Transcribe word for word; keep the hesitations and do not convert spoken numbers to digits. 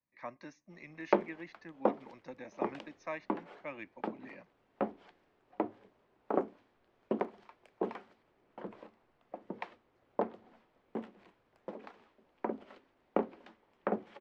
Die bekanntesten indischen Gerichte wurden unter der Sammelbezeichnung Curry populär.